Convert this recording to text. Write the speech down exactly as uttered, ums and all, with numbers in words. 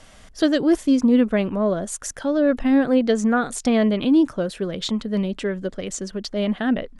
So that with these nudibranch mollusks, color apparently does not stand in any close relation to the nature of the places which they inhabit.